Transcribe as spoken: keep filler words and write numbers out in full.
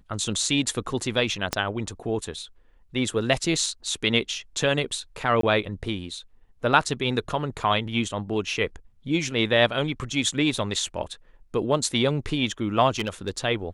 and some seeds for cultivation at our winter quarters. These were lettuce, spinach, turnips, caraway and peas, the latter being the common kind used on board ship. Usually they have only produced leaves on this spot, but once the young peas grew large enough for the table,